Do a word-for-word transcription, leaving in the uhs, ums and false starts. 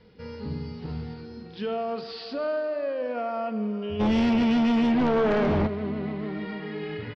Just say I need you.